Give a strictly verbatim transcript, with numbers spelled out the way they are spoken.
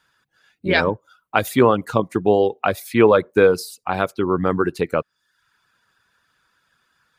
You yeah. know, I feel uncomfortable. I feel like this. I have to remember to take out